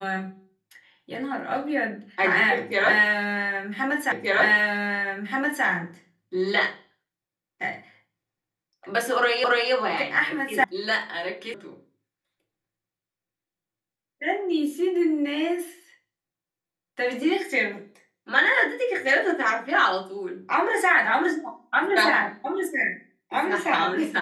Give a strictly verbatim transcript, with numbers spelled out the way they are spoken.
يا نهار أبيض! آآ أدّيكِ رَد؟ آآ محمد سع أدّيكِ رَد؟ آآ محمد سعد. لأ. أ بس قري قريّبة ك يعني أحمد ركّزي. سعد. لأ ركّزوا. استني سيد الناس طَب ادّيني اختيارات. ما أنا لو اديتِك اختيارات هتعرفيها على طول. عمرو سعد، عمرو سعد، عمرو صح. سعد، عمرو سعد، عمرو صح، سعد. عمرو سعد.